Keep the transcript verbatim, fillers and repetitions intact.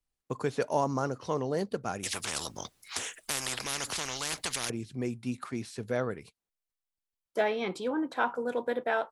because there are monoclonal antibodies available. And these monoclonal antibodies may decrease severity. Diane, do you want to talk a little bit about